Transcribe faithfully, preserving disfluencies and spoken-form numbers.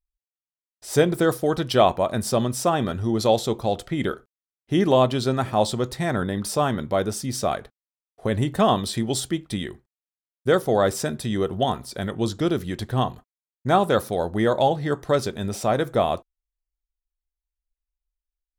Send therefore to Joppa, and summon Simon, who is also called Peter. He lodges in the house of a tanner named Simon by the seaside. When he comes, he will speak to you. Therefore I sent to you at once, and it was good of you to come. Now therefore we are all here present in the sight of God,